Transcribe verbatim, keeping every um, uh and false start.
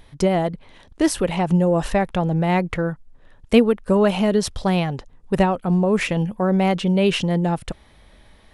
dead, this would have no effect on the magter. They would go ahead as planned, without emotion or imagination enough to